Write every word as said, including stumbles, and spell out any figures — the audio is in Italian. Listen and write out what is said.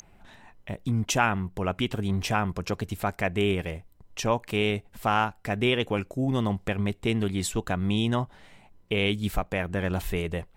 eh, inciampo, la pietra d'inciampo, ciò che ti fa cadere, ciò che fa cadere qualcuno non permettendogli il suo cammino e gli fa perdere la fede.